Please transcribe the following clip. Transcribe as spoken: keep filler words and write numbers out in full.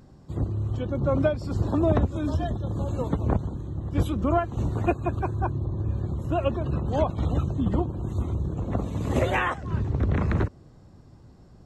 Что-то там дальше становится. Ты что, дурак? О, ёп.